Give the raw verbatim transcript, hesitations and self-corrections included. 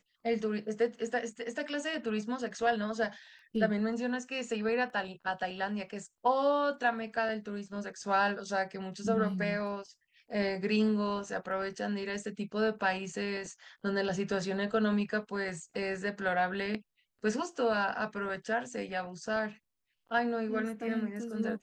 El turi- este, esta, este- esta clase de turismo sexual, ¿no? O sea, Sí, también mencionas que se iba a ir a, Tai- a Tailandia, que es otra meca del turismo sexual, o sea, que muchos imagínate. europeos, eh, gringos, se aprovechan de ir a este tipo de países donde la situación económica, pues, es deplorable, pues justo a, a aprovecharse y abusar. Ay, no, igual me tiene muy Justamente es lo